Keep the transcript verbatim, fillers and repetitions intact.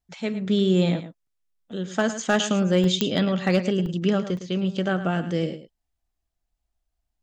تحبي الفاست فاشون زي شي ان والحاجات اللي تجيبيها وتترمي كده بعد